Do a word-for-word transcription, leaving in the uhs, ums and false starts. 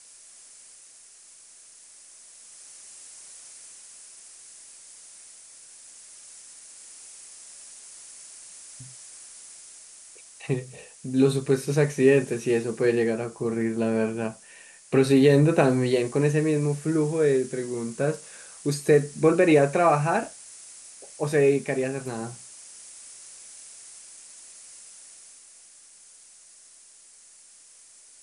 Los supuestos accidentes y eso puede llegar a ocurrir, la verdad. Prosiguiendo también con ese mismo flujo de preguntas, ¿usted volvería a trabajar o se dedicaría a hacer nada?